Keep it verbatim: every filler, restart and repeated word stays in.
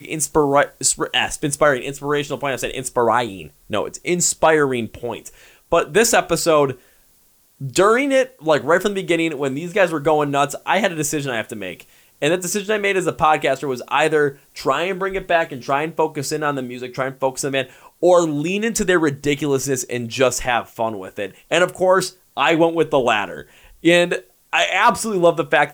inspira- inspiring, inspirational point. I said inspiring. No, it's inspiring point. But this episode, during it, like right from the beginning, when these guys were going nuts, I had a decision I have to make. And that decision I made as a podcaster was either try and bring it back and try and focus in on the music, try and focus on the band, or lean into their ridiculousness and just have fun with it. And of course, I went with the latter. And I absolutely love the fact